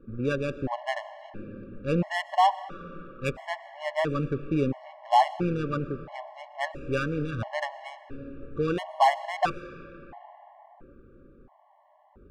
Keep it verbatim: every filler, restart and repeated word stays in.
दिया गया two hundred M one fifty M ने वन फिफ्टी यानी ने हंड्रेड एम कोलेज